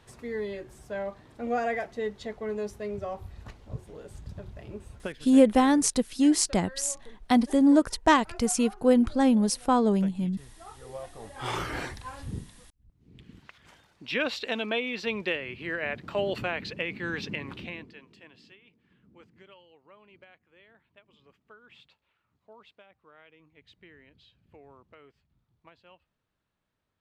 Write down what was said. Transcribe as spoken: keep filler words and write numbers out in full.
experience. So I'm glad I got to check one of those things off the list of things. He advanced a few steps and then looked back to see if Gwynplaine was following him. You're welcome. Just an amazing day here at Colfax Acres in Canton, Tennessee, with good old Roni back there. That was the first horseback riding experience for both myself